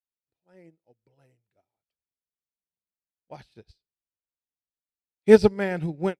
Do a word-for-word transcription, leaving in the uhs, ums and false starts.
complain or blame God. Watch this. Here's a man who went